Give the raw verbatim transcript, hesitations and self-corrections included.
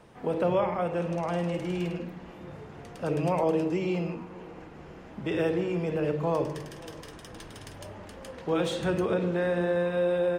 وتوعد المعاندين المعرضين بأليم العقاب. وأشهد أن لا